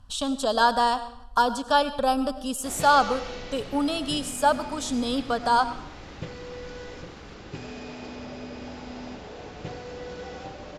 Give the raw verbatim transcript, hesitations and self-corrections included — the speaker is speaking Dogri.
फैशन चला दा ऐ, अजकल ट्रेंड किस स्हाब ते उ'नेंगी सब कुछ नहीं पता।